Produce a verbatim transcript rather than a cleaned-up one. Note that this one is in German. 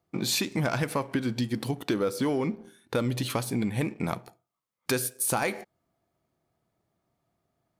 schick mir einfach bitte die gedruckte Version, damit ich was in den Händen habe. Das zeigt